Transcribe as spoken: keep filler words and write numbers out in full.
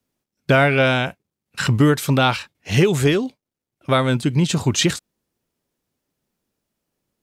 Daar uh, gebeurt vandaag heel veel, waar we natuurlijk niet zo goed zicht